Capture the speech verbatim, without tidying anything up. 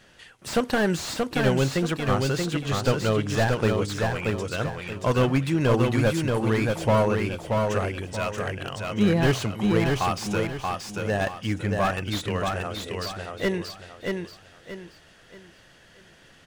Sometimes, sometimes, you know, when things are processed, you just don't know exactly what's exactly what's them. Although we do know, we do have some great quality dry goods out there now. I mean, there's some great pasta that you can buy in the stores now. And and and.